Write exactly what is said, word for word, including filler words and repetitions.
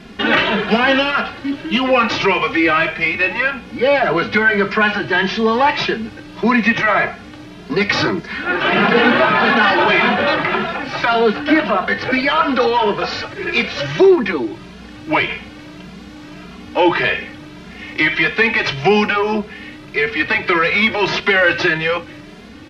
Why not? You once drove a V I P, didn't you? Yeah, it was during a presidential election. Who did you drive? Nixon. Now, wait a minute. Fellas, give up. It's beyond all of us. It's voodoo. Wait. Okay. If you think it's voodoo, if you think there are evil spirits in you,